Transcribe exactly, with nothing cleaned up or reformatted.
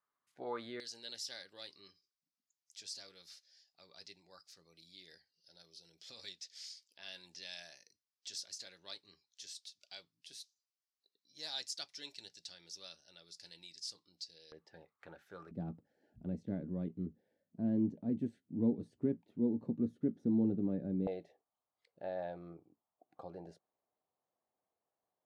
four years, and then I started writing just out of, I, I didn't work for about a year, and I was unemployed, and uh, just I started writing. Just I just yeah, I'd stopped drinking at the time as well, and I was kind of needed something to to kind of fill the gap, and I started writing, and I just wrote a script, wrote a couple of scripts, and one of them I, I made, um, called In the